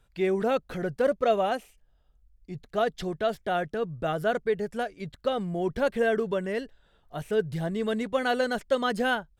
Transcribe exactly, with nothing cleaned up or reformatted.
केवढा खडतर प्रवास! इतका छोटा स्टार्टअप बाजारपेठेतला इतका मोठा खेळाडू बनेल असं ध्यानीमनी पण आलं नसतं माझ्या.